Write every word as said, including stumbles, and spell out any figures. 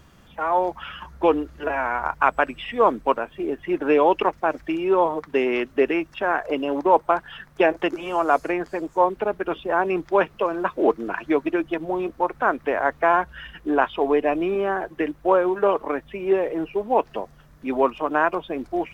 Chao, con la aparición, por así decir, de otros partidos de derecha en Europa que han tenido la prensa en contra, pero se han impuesto en las urnas. Yo creo que es muy importante. Acá la soberanía del pueblo reside en su voto, y Bolsonaro se impuso